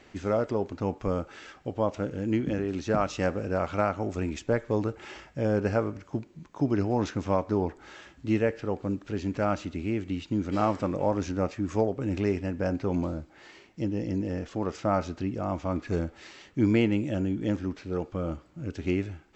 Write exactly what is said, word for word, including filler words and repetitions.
Vooruitlopend op, uh, op wat we nu in realisatie hebben, daar graag over in gesprek wilden. Uh, daar hebben we de koe bij de horens gevat door direct erop een presentatie te geven. Die is nu vanavond aan de orde, zodat u volop in de gelegenheid bent om, uh, in de, in, uh, voordat fase drie aanvangt, uh, uw mening en uw invloed erop uh, te geven.